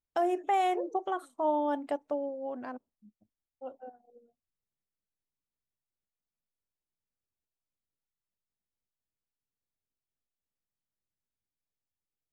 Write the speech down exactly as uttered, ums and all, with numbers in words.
เอ้ยเป็นพวกละครการ์ตูนอะไรเออเออ